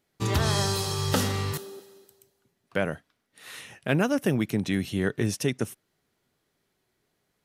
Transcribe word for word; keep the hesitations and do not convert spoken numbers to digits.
Better. Another thing we can do here is take the